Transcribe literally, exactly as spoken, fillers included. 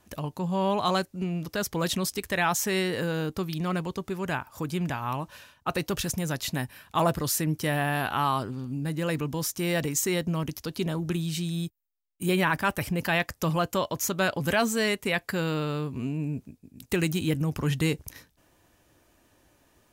alkohol, ale do té společnosti, která si to víno nebo to pivo dá, chodím dál a teď to přesně začne. Ale prosím tě a nedělej blbosti a dej si jedno, teď to ti neublíží. Je nějaká technika, jak tohleto od sebe odrazit, jak ty lidi jednou proždy